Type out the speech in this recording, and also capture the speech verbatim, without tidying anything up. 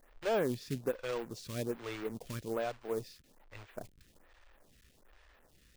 "No," said the Earl decidedly, in quite a loud voice. "In fact,